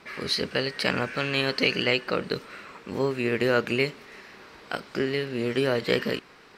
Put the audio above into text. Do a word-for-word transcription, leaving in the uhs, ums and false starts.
उससे पहले चैनल पर नहीं हो तो एक लाइक कर दो। वो वीडियो अगले अगले वीडियो आ जाएगा।